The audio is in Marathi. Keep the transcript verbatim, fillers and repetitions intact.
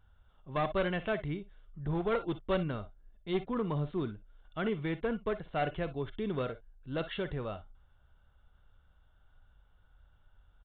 वापरण्यासाठी ढोबळ उत्पन्न, एकूण महसूल आणि वेतनपट सारख्या गोष्टींवर लक्ष ठेवा.